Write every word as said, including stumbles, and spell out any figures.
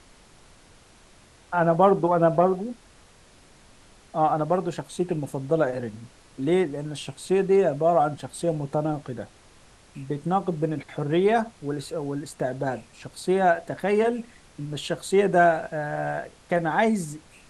انا برضو انا برضو اه انا برضو شخصيتي المفضله ايرين. ليه؟ لان الشخصيه دي عباره عن شخصيه متناقضه، بتناقض بين الحريه والاس- والاستعباد. شخصيه، تخيل ان الشخصيه ده آه كان عايز